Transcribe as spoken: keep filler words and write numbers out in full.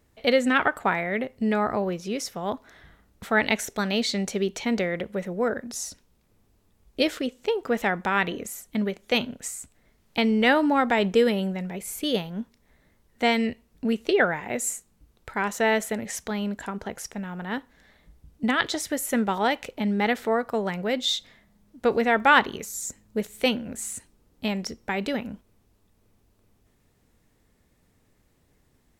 It is not required, nor always useful, for an explanation to be tendered with words. If we think with our bodies and with things, and know more by doing than by seeing, then we theorize, process, and explain complex phenomena, not just with symbolic and metaphorical language, but with our bodies, with things, and by doing.